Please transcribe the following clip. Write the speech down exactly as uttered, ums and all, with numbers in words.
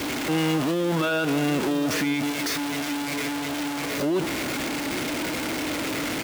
من أفك